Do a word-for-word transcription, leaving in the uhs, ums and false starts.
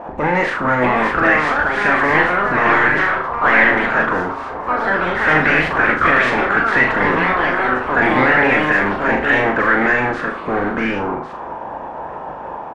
In this way I place several large iron kettles, so deep that a person could sit in, and many of them contain the remains of human beings.